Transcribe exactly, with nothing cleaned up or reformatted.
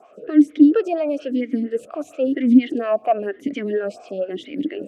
Polski. Podzielenie się wiedzą w dyskusji również na temat działalności naszej organizacji.